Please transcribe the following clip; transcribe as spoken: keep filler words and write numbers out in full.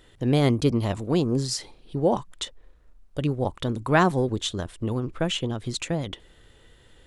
The man didn't have wings, he walked, but he walked on the gravel which left no impression of his tread.